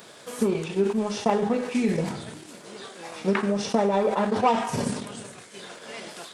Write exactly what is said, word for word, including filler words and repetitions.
Je veux que mon cheval recule. Je veux que mon cheval aille à droite.